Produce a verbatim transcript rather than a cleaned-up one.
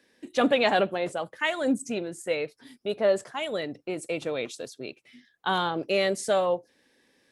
jumping ahead of myself, Kylan's team is safe because Kylan is H O H this week. Um, and so